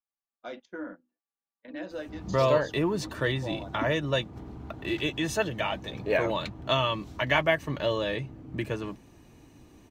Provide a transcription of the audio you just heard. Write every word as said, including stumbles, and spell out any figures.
I turned, and as I did, bro, it was crazy. I had like, it, it's such a God thing. Yeah. For one, um, I got back from L A because of